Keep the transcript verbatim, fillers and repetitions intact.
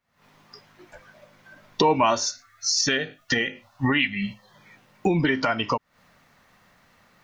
Thomas C. T. Reevey, un británico